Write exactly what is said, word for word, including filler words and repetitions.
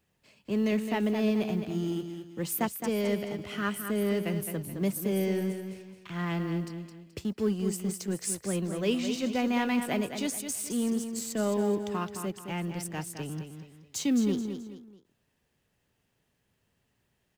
in their feminine and be receptive and passive and submissive. And people use this to explain relationship dynamics, and it just seems so toxic and disgusting to me.